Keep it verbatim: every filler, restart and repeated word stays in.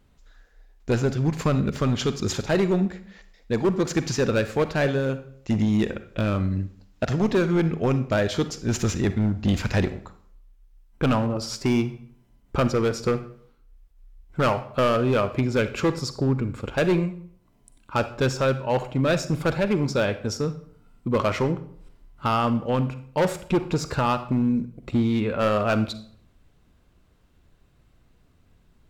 Das Attribut von, von Schutz ist Verteidigung. In der Grundbox gibt es ja drei Vorteile, die die ähm, Attribute erhöhen, und bei Schutz ist das eben die Verteidigung. Genau, das ist die Panzerweste. Genau, äh, ja, wie gesagt, Schutz ist gut im Verteidigen, hat deshalb auch die meisten Verteidigungsereignisse, Überraschung, ähm, und oft gibt es Karten, die äh, einem